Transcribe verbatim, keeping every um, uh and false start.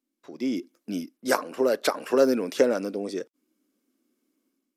土地你养出来长出来那种天然的东西，